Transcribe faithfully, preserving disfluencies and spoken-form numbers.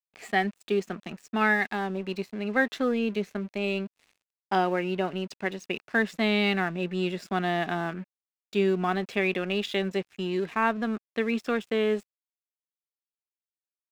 sense, do something smart. Uh, maybe do something virtually, do something uh, where you don't need to participate in person, or maybe you just want to um, do monetary donations if you have the, the resources.